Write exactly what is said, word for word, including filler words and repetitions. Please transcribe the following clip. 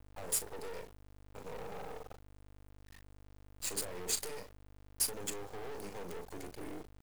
あのそこで、あの取材をしてその情報を日本に送るという